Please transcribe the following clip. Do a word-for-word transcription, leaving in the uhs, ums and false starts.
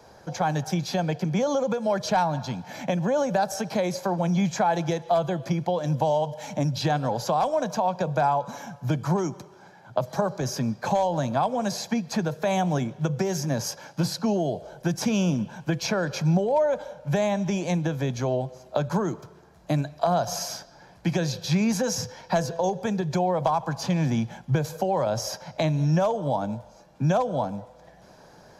We're trying to teach him, it can be a little bit more challenging. And really that's the case for when you try to get other people involved in general. So I want to talk about the group of purpose and calling. I want to speak to the family, the business, the school, the team, the church, more than the individual, a group, and us. Because Jesus has opened a door of opportunity before us, and no one, no one